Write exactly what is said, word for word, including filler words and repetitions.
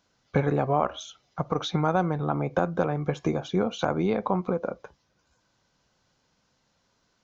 Per llavors, aproximadament la meitat de la investigació s'havia completat.